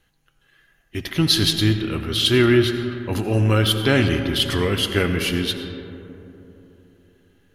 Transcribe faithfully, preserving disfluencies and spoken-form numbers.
It consisted of a series of almost daily destroyer skirmishes